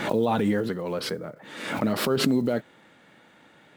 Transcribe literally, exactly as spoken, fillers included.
a lot of years ago, let's say that. When I first moved back